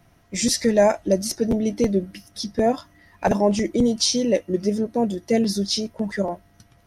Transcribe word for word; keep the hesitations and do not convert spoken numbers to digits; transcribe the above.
Jusque-là, la disponibilité de BitKeeper avait rendu inutile le développement de tels outils concurrents.